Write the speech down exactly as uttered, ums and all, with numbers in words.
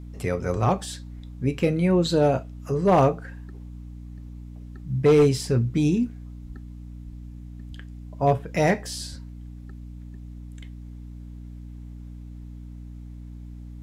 of the logs, we can use a, a log base b of x